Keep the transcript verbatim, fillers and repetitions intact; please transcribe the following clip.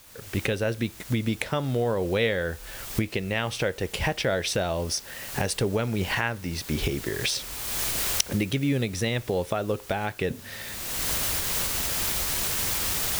Because as be, we become more aware, we can now start to catch ourselves as to when we have these behaviors. And to give you an example, if I look back at